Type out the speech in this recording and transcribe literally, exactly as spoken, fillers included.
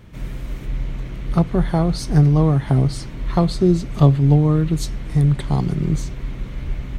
Upper House and Lower House, Houses of Lords and Commons.